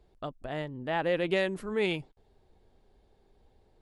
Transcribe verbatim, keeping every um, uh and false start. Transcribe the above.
Up and at it again for me.